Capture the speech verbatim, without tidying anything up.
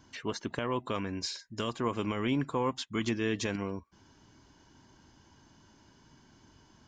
was to Carol Cummins, daughter of a Marine Corps brigadier general.